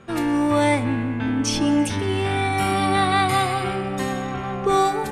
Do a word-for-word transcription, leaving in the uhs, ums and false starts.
问青天。